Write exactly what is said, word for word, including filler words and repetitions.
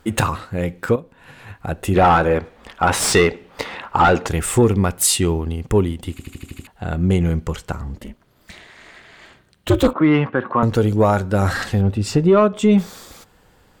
ecco, attirare a sé altre formazioni politiche eh, meno importanti. Tutto qui per quanto riguarda le notizie di oggi.